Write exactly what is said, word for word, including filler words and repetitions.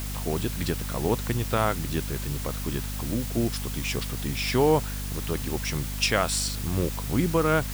ходит, где-то колодка не так, где-то это не подходит к луку, что-то еще, что-то еще. В итоге, в общем, час мук выбора,